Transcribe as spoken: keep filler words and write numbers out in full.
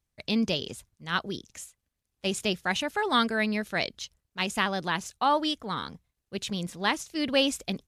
in days, not weeks. They stay fresher for longer in your fridge. My salad lasts all week long, which means less food waste and